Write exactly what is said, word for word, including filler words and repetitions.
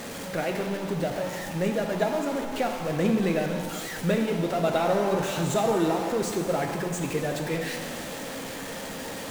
Try करने में कुछ जाता है, नहीं जाता, ज़्यादा से ज़्यादा क्या होगा, नहीं मिलेगा ना। मैं ये बता बता रहा हूँ और हज़ारों लाखों इसके ऊपर आर्टिकल्स लिखे जा चुके हैं।